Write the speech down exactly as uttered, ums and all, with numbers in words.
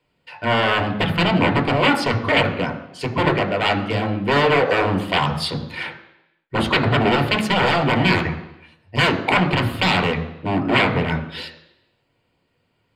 Ehm, per fare in modo che non si accorga se quello che ha davanti è un vero o un falso. Lo scopo quindi del falsare è ingannare, è contraffare l'opera.